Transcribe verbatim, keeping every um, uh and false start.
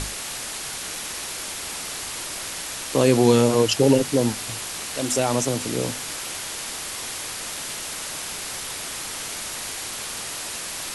طيب و- والشغل اصلا كام ساعة مثلا في اليوم؟